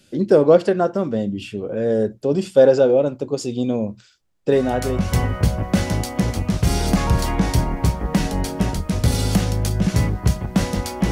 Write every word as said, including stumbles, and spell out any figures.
Então, eu gosto de treinar também, bicho. É, tô de férias agora, não tô conseguindo treinar direito.